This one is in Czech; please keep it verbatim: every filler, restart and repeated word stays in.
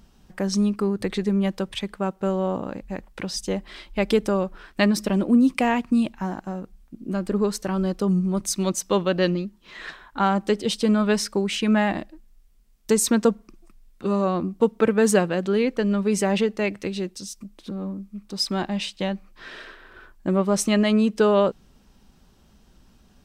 zákazníků, takže by mě to překvapilo, jak prostě, jak je to na jednu stranu unikátní a, a na druhou stranu je to moc, moc povedený. A teď ještě nově zkoušíme, teď jsme to uh, poprvé zavedli, ten nový zážitek, takže to, to, to jsme ještě, nebo vlastně není to